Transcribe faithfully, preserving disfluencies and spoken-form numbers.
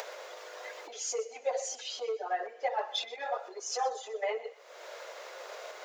Il s'est diversifié dans la littérature, les sciences humaines